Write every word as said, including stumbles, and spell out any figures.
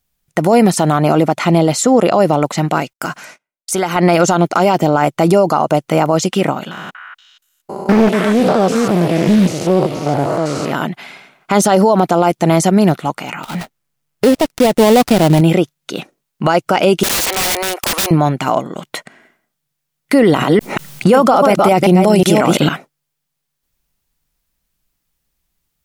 että voimasanani olivat hänelle suuri oivalluksen paikka, sillä hän ei osannut ajatella, että joogaopettaja voisi kiroilla. Hän sai huomata laittaneensa minut lokeroon. Yhtäkkiä tuo lokero meni rikki, vaikka ei kiroa niin kovin monta ollut. Kyllä, joogaopettajakin voi kiroilla.